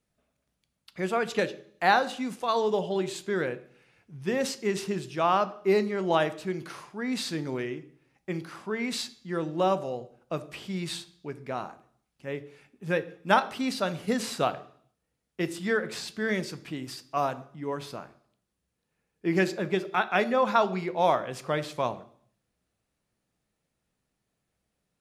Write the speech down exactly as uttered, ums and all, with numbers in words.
Here's how I catch. As you follow the Holy Spirit, this is his job in your life to increasingly increase your level of peace with God. Okay? Not peace on his side. It's your experience of peace on your side. Because, because I, I know how we are as Christ followers.